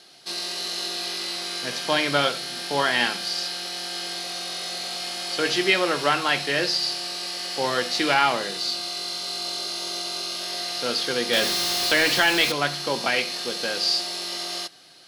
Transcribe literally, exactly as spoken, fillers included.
It's pulling about four amps. So it should be able to run like this for two hours. So it's really good. So I'm going to try and make an electrical bike with this.